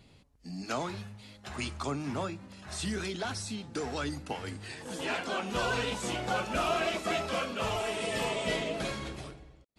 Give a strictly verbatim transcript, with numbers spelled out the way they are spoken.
Noi, qui con noi, si rilassi d'ora in poi. Sia con noi, sì con noi, qui con noi.